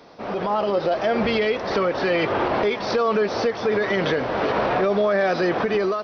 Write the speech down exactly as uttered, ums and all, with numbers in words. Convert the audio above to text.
The model is a M V eight, so it's a eight-cylinder, six-liter engine. Ilmoy has a pretty illustrious